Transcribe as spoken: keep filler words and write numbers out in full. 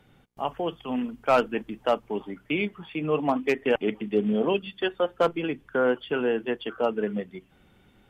A fost un caz depistat pozitiv și în urma anchetei epidemiologice s-a stabilit că cele zece cadre medice